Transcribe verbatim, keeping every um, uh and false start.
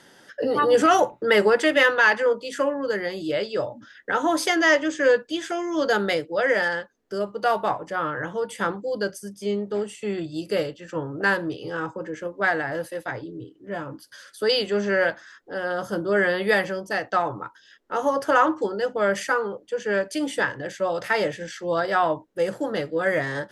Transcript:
你你说美国这边吧，这种低收入的人也有，然后现在就是低收入的美国人得不到保障，然后全部的资金都去移给这种难民啊，或者是外来的非法移民这样子，所以就是呃很多人怨声载道嘛。然后特朗普那会儿上就是竞选的时候，他也是说要维护美国人，